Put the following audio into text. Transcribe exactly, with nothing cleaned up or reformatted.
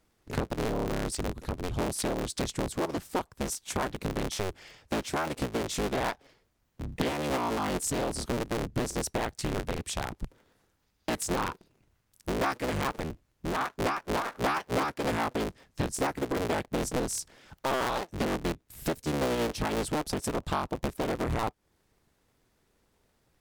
company owners, you know, company wholesalers, distributors, whoever the fuck this tried to convince you, they're trying to convince you that banning online sales is going to bring business back to your vape shop. It's not. Not going to happen. Not, not, not, not, not going to happen. That's not going to bring back business. Uh, there will be fifty million Chinese websites that will pop up if that ever happens.